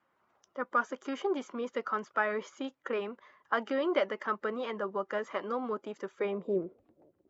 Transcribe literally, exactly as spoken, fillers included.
The prosecution dismissed the conspiracy claim, arguing that the company and the workers had no motive to frame him.